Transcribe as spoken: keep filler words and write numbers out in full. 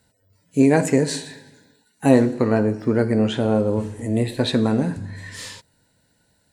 Y gracias a Él por la lectura que nos ha dado en esta semana